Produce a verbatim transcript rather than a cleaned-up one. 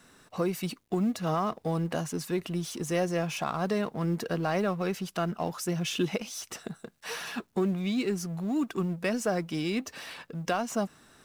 häufig unter und das ist wirklich sehr, sehr schade und, äh, leider häufig dann auch sehr schlecht. Und wie es gut und besser geht, das